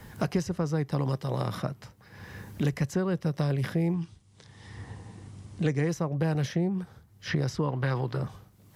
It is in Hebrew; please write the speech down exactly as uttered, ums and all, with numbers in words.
הכסף הזה הייתה לו מטרה אחת, לקצר את התהליכים, לגייס הרבה אנשים שיעשו הרבה עבודה.